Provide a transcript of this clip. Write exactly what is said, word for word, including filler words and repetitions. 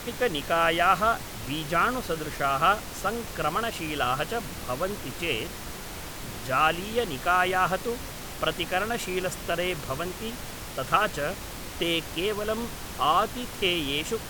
आध्यात्मिकनिकायाः बीजाणुसदृशाः संक्रमणशीलाः च भवन्ति चेत् जालीयनिकायाः तु प्रतिकरणशीलस्तरे भवन्ति तथा च ते केवलम् आतिथेयेषु